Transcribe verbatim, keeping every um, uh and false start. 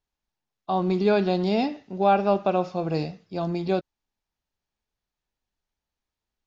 El millor llenyer, guarda'l per al febrer, i el millor